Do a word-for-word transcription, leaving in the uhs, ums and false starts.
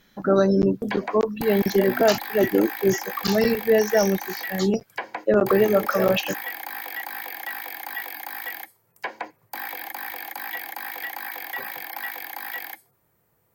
kugabanya umuvuduko w'ubwiyongere bw'abaturage biturutse ku mahirwe yazamutse cyane y'abagore bakabasha